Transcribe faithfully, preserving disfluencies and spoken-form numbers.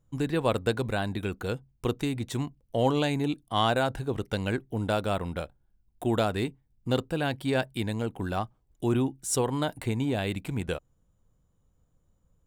സൗന്ദര്യവർദ്ധക ബ്രാൻഡുകൾക്ക് പ്രത്യേകിച്ചും ഓൺലൈനിൽ ആരാധകവൃത്തങ്ങൾ ഉണ്ടാകാറുണ്ട്, കൂടാതെ നിർത്തലാക്കിയ ഇനങ്ങൾക്കുള്ള ഒരു സ്വർണ്ണ ഖനിയായിരിക്കും ഇത്.